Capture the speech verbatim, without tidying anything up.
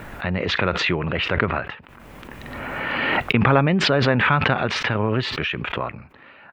eine Eskalation rechter Gewalt. Im Parlament sei sein Vater als Terrorist beschimpft worden.